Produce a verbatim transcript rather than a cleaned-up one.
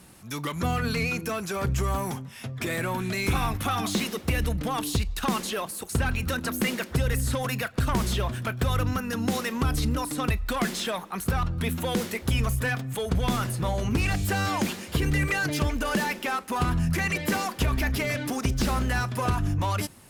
누가 멀리 던져줘 괴로우니 펑펑 시도 때도 없이 터져 속삭이던 잡생각들의 소리가 커져 발걸음은 내 몸에 마치 노선에 걸쳐 I'm stopped before taking a step forward 몸이라도 힘들면 좀 덜 할까봐 괜히 더 격하게 부딪혔나봐 머리